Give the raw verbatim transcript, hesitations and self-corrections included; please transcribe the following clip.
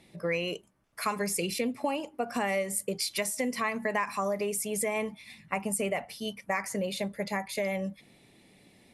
great conversation point because it's just in time for that holiday season. I can say that peak vaccination protection